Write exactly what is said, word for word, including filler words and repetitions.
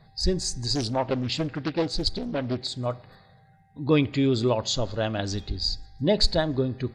Since this is not a mission critical system and it's not going to use lots of RAM as it is. Next I am going to